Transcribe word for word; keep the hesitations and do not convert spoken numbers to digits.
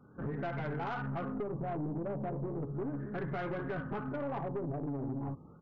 हिता काढला अक्षरशः मुगरासारखे नसतील आणि साहेबांच्या सत्तरला हजर झाली नाही.